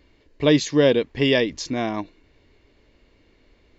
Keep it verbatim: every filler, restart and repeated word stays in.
Place red at P eight now.